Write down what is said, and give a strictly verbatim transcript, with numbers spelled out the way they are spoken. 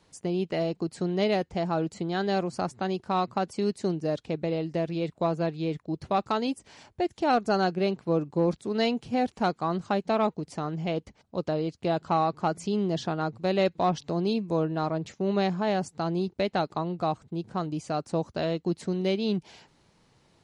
Տեղեկությունները, թե Հարությունյանը Ռուսաստանի քաղաքացիություն ձեռք է բերել դեռ երկու հազար երկու թվականից, պետք է արձանագրենք, որ գործ ունենք հերթական խայտառակության հետ։ Օտարերկրյա քաղաքացին նշանակվել է պաշտոնի, որն առնչվում է Հայաստանի պետական գաղտնիք հանդիսացող տեղեկություններին,